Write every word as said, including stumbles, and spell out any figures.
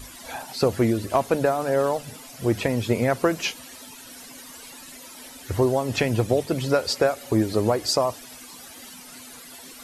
So if we use the up and down arrow, we change the amperage. If we want to change the voltage of that step, we use the right soft